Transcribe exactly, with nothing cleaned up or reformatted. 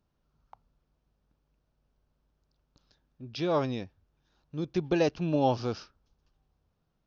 journey ну ты блять можешь